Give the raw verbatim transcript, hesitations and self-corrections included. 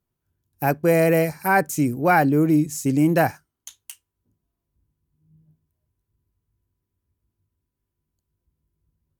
Àpẹẹrẹ áàtì wà lórí sìlíndà.